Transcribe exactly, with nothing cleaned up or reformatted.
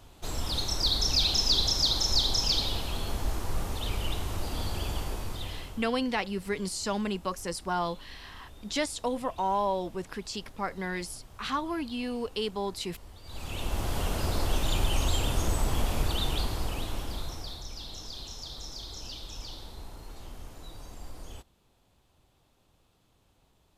Knowing that you've written so many books as well, just overall with Critique Partners, how are you able to